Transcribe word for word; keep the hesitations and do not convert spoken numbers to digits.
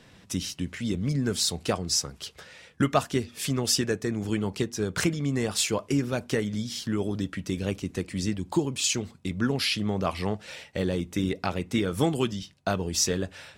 depuis mille neuf cent quarante-cinq. Le parquet financier d'Athènes ouvre une enquête préliminaire sur Eva Kaili. L'eurodéputée grecque est accusée de corruption et blanchiment d'argent. Elle a été arrêtée vendredi à Bruxelles.